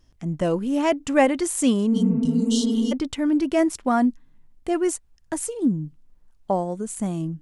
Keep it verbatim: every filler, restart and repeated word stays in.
and though he had dreaded a scene, she had determined against one, there was a scene all the same.